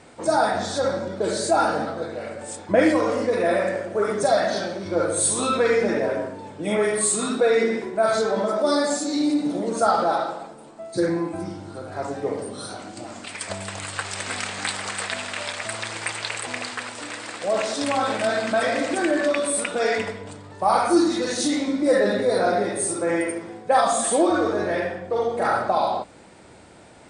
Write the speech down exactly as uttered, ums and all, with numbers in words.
战胜一个善良的人，没有一个人会战胜一个慈悲的人，因为慈悲那是我们观世音菩萨的真谛和它的永恒啊！我希望你们每一个人都慈悲，把自己的心变得越来越慈悲，让所有的人都感到